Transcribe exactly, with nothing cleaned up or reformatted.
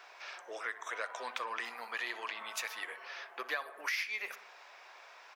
o che, che raccontano le innumerevoli iniziative. Dobbiamo uscire